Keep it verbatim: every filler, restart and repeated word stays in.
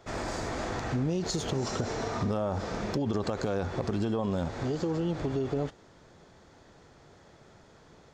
Имеется стружка. Да, пудра такая определенная. Это уже не пудра, это прям